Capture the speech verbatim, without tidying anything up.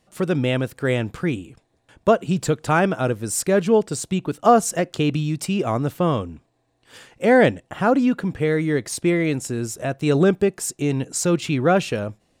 for the Mammoth Grand Prix. But he took time out of his schedule to speak with us at K B U T on the phone. Aaron, how do you compare your experiences at the Olympics in Sochi, Russia,